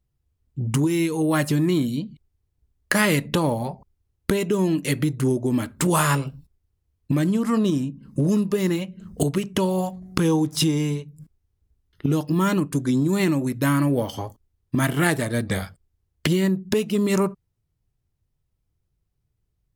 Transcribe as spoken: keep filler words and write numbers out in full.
Dwe owacho ni ka eto pe dong ebi dwogo matwal ma nyuto ni wun bene obito pe oce. Lok man otugi nyweno wi dano woko marac adada pien pe gimito